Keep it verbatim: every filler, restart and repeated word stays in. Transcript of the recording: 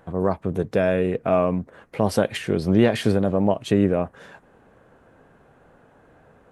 have a wrap of the day, um, plus extras, and the extras are never much either.